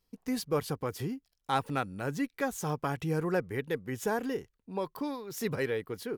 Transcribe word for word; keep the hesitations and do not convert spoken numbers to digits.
तीस वर्षपछि आफ्ना नजिकका सहपाठीहरूलाई भेट्ने विचारले म खुसी भइरहेको छु।